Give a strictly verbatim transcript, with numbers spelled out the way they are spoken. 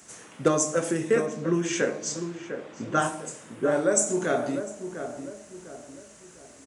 Does F A hate blue shirts? That, uh, let's look at the